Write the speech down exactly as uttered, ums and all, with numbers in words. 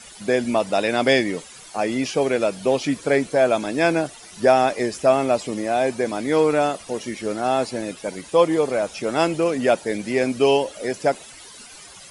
del Magdalena Medio. Ahí sobre las dos y treinta de la mañana ya estaban las unidades de maniobra posicionadas en el territorio, reaccionando y atendiendo este